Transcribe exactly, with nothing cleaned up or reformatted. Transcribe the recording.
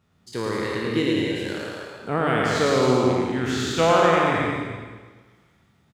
story at the beginning of the show. All right, so you're starting